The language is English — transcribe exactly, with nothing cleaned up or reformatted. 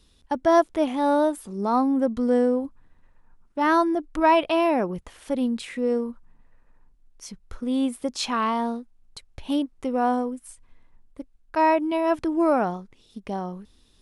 Above the hills, along the blue, round the bright air with footing true, to please the child, to paint the rose, the gardener of the world he goes.